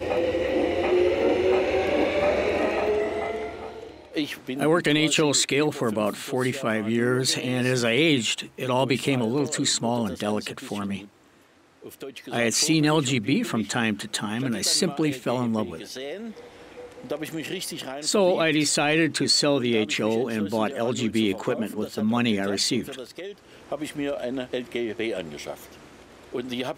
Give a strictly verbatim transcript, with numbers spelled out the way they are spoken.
I worked on H L scale for about forty-five years, and as I aged, it all became a little too small and delicate for me. I had seen L G B from time to time, and I simply fell in love with it. So I decided to sell the H O and bought L G B equipment with the money I received.